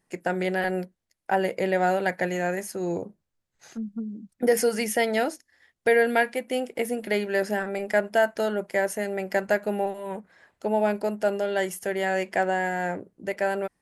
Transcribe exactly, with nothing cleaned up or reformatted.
que también han ale- elevado la calidad de su, Ujú. de sus diseños, pero el marketing es increíble, o sea, me encanta todo lo que hacen, me encanta cómo, cómo van contando la historia de cada, de cada nuevo.